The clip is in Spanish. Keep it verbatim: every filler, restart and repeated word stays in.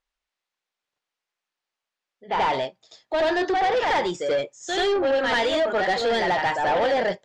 Dale. Cuando tu pareja dice, soy un buen marido porque ayuda en la casa, vos le respondés,